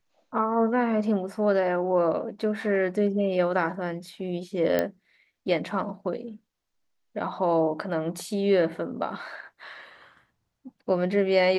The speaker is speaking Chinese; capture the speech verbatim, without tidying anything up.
哦，那还挺不错的诶，我就是最近也有打算去一些演唱会，然后可能七月份吧。